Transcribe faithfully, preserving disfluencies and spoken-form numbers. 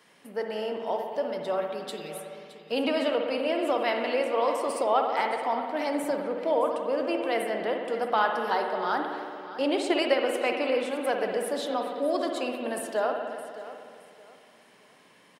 The name of the majority choice. Individual opinions of M L As were also sought and a comprehensive report will be presented to the party high command. Initially, there were speculations that the decision of who the chief minister